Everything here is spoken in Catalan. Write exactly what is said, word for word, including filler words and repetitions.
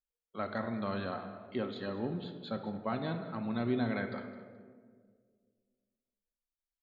La carn d'olla i els llegums s'acompanyen amb una vinagreta.